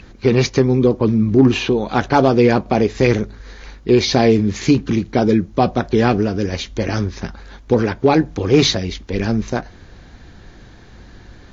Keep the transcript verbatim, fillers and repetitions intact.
que en este mundo convulso acaba de aparecer esa encíclica del Papa que habla de la esperanza, por la cual, por esa esperanza,